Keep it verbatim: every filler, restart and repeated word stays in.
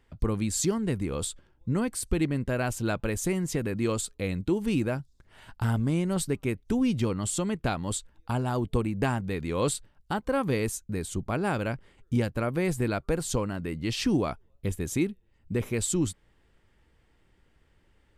la provisión de Dios, no experimentarás la presencia de Dios en tu vida a menos de que tú y yo nos sometamos a la autoridad de Dios a través de su palabra y a través de la persona de Yeshua, es decir, de Jesús.